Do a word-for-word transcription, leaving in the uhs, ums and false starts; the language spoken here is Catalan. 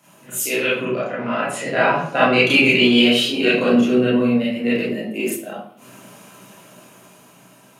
Sí, el grup armat serà tanben chi grièsci el conjunt del moviment independentista.